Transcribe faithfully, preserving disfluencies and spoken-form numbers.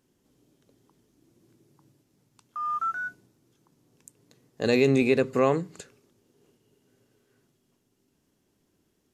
And again we get a prompt.